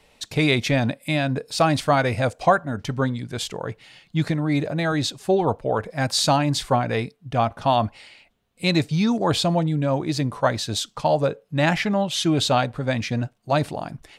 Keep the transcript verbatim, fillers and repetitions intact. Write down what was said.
K H N and Science Friday have partnered to bring you this story. You can read ANERI's full report at science friday dot com. And if you or someone you know is in crisis, call the National Suicide Prevention Lifeline